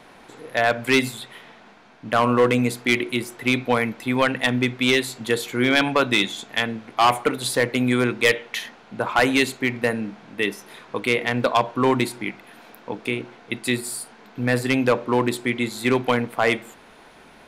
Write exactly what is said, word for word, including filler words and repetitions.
average downloading speed is three point three one megabits per second. Just remember this, and after the setting you will get the higher speed than this. Okay, and the upload speed, okay, it is measuring the upload speed is zero point five